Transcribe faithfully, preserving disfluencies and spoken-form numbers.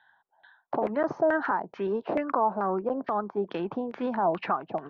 同一雙鞋子穿過後應放置幾天之後才重用